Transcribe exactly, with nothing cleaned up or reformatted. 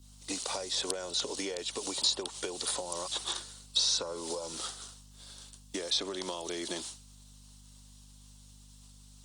pace around sort of the edge, but we can still build the fire up. So um, yeah, it's a really mild evening.